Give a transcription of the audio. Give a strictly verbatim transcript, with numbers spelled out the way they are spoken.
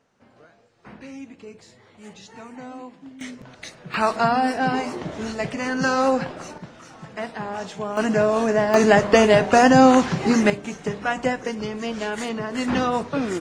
Baby cakes, you just don't know how I, I like it and low. And I just wanna know that I like that I know. You make it step by step and then I mean I didn't know.